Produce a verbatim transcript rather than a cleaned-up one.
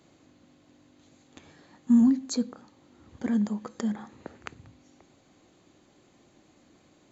мультик про доктора